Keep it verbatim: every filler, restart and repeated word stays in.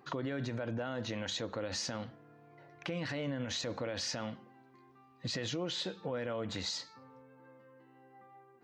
escolheu de verdade no seu coração? Quem reina no seu coração? Jesus ou Herodes?